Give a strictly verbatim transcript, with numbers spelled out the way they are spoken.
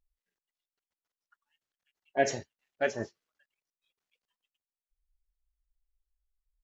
अच्छा अच्छा अच्छा।